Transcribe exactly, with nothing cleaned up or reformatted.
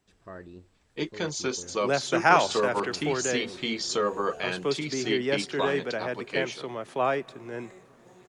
Party. It consists of Left Super Server, T C P Server, and T C P client application. I was supposed to be here yesterday, but I had to cancel my flight, and then